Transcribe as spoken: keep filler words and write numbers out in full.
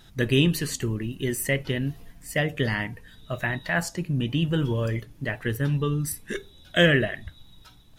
The game's story is set in Celtland, a fantastic medieval world that resembles Ireland.